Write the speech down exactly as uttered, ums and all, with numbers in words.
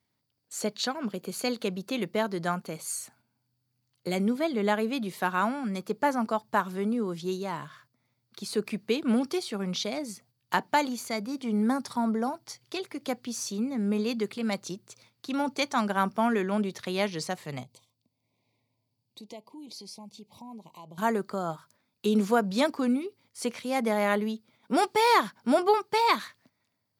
Cette chambre était celle qu'habitait le père de Dantès. La nouvelle de l'arrivée du pharaon n'était pas encore parvenue au vieillard, qui s'occupait, monté sur une chaise, à palissader d'une main tremblante quelques capucines mêlées de clématites qui montaient en grimpant le long du treillage de sa fenêtre. Tout à coup, il se sentit prendre à bras le corps, et une voix bien connue s'écria derrière lui « Mon père! Mon bon père !»